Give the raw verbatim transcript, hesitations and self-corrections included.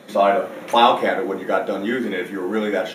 inside a file cabinet when you got done using it if you were really that